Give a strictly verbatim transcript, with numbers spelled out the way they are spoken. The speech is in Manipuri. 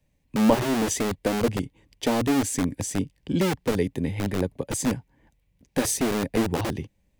ꯃꯍꯩ-ꯃꯁꯤꯡ ꯇꯝꯕꯒꯤ ꯆꯥꯗꯤꯡꯁꯤꯡ ꯑꯁꯤ ꯂꯦꯞꯄ ꯂꯩꯇꯅ ꯍꯦꯟꯒꯠꯂꯛꯄ ꯑꯁꯤꯅ ꯇꯁꯦꯡꯅ ꯑꯩ ꯋꯥꯍꯜꯂꯤ꯫